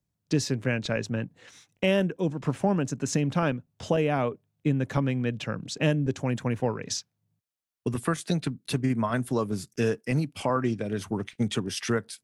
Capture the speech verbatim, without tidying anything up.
disenfranchisement and overperformance at the same time play out in the coming midterms and the twenty twenty-four race? Well, the first thing to, to be mindful of is uh, any party that is working to restrict